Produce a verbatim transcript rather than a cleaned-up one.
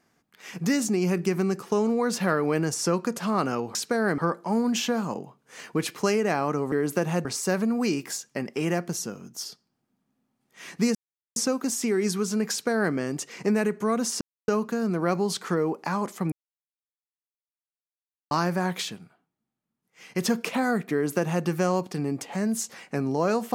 Disney had given the Clone Wars heroine Ahsoka Tano experiment her own show, which played out over years that had seven weeks and eight episodes. The Ahsoka series was an experiment in that it brought Ahsoka and the Rebels crew out from live action. It took characters that had developed an intense and loyal